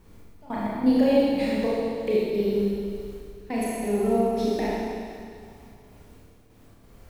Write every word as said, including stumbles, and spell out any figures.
ก่อนหน้านี้ก็ยังทำตัวปกติดีใครจะไปรู้ว่าเราคิดแบบนี้